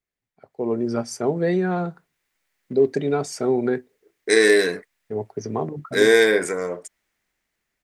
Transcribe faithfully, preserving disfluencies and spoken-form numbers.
A colonização vem a doutrinação, né? É, É uma coisa maluca, né? é, exato.